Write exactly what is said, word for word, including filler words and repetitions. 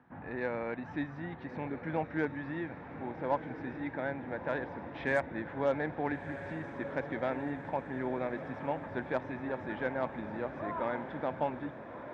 Et euh, les saisies qui sont de plus en plus abusives. Il faut savoir qu'une saisie, quand même, du matériel, ça coûte cher. Des fois, même pour les plus petits, c'est presque vingt mille, trente mille euros d'investissement. Se le faire saisir, c'est jamais un plaisir. C'est quand même tout un pan de vie.